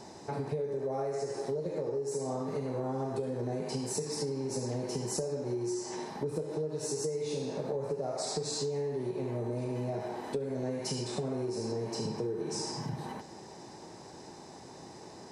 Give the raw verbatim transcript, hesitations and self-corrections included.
Compared the rise of political Islam in Iran during the nineteen sixties and nineteen seventies with the politicization of Orthodox Christianity in Romania during the nineteen twenties and nineteen thirties.